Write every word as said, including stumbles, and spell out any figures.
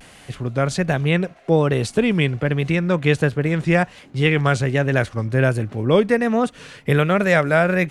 disfrutarse también por streaming, permitiendo que esta experiencia llegue más allá de las fronteras del pueblo. Hoy tenemos el honor de hablar